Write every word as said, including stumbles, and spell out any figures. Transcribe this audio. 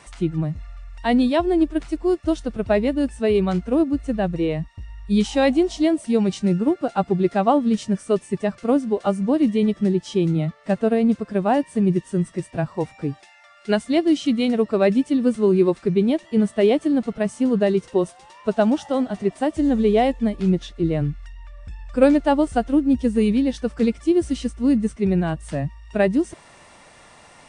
стигмы. Они явно не практикуют то, что проповедуют своей мантрой «будьте добрее». Еще один член съемочной группы опубликовал в личных соцсетях просьбу о сборе денег на лечение, которое не покрывается медицинской страховкой. На следующий день руководитель вызвал его в кабинет и настоятельно попросил удалить пост, потому что он отрицательно влияет на имидж Элен. Кроме того, сотрудники заявили, что в коллективе существует дискриминация. Продюсер